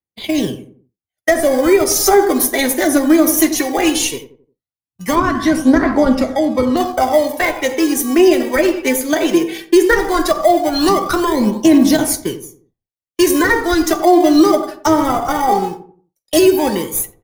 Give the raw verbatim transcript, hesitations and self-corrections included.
Hey, there's a real circumstance. There's a real situation. God just not going to overlook the whole fact that these men raped this lady. He's not going to overlook, come on, injustice. He's not going to overlook uh, um, evilness.